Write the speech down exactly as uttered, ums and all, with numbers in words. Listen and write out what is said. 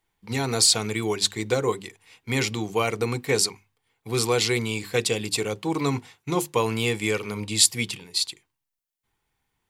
дня на Сан-Риольской дороге, между Вардом и Кезом, в изложении хотя литературном, но вполне верном действительности.